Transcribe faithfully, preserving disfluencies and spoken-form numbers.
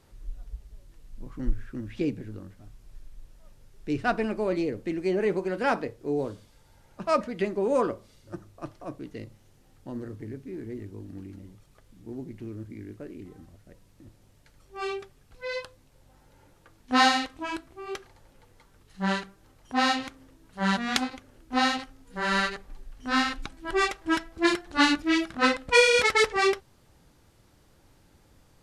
Sono, sono sei persone. Per sapere il cavaliere, per che il re fu che lo trappe, o vuole. Ah, più tengo volo. Ah, più tengo. Ma mi rompe le più, vedi con un mulino. Come che tu non figli le cadiglie, ma sai.